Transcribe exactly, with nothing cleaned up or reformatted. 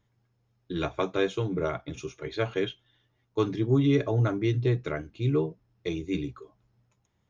La falta de sombra en sus paisajes contribuye a un ambiente tranquilo e idílico.